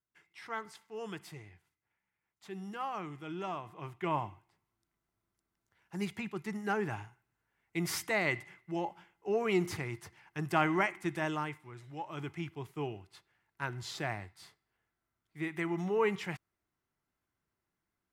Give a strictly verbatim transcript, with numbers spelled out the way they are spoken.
transformative to know the love of God. And these people didn't know that. Instead, what oriented and directed their life was what other people thought and said. They were more interested